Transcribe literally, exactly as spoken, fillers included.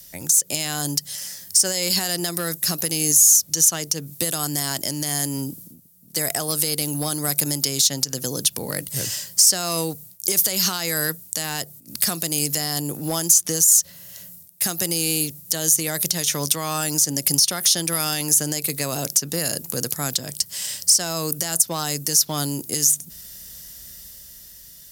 And so they had a number of companies decide to bid on that, and then they're elevating one recommendation to the village board. Good. So if they hire that company, then once this company does the architectural drawings and the construction drawings, then they could go out to bid with a project. So that's why this one is